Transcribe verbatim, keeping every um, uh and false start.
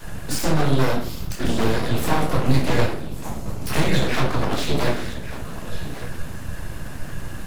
السنة الفارطة هناك هيئة الحلقة الرشيدة